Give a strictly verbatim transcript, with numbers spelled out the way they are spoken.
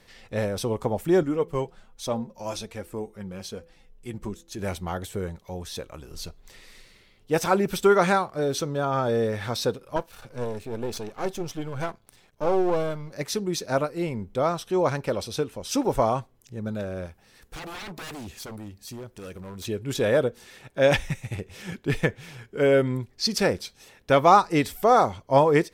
Så der kommer flere lytter på, som også kan få en masse input til deres markedsføring og salg og ledelse. Jeg tager lige et par stykker her, som jeg har sat op. Jeg læser i iTunes lige nu her. Og øh, eksempelvis er der en, der skriver, at han kalder sig selv for superfar. Jamen, øh, pardon daddy, som vi siger. Det ved jeg ikke, om nogen siger. Nu siger jeg det. det øh, citat. Der var et før og et